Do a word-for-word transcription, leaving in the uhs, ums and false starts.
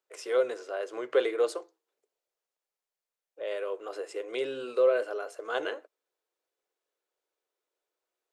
acciones, o sea, es muy peligroso. Pero, no sé, cien mil dólares a la semana.